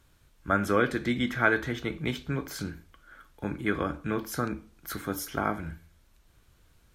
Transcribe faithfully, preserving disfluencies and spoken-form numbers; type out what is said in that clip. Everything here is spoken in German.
Man sollte digitale Technik nicht nutzen, um ihre Nutzer zu versklaven.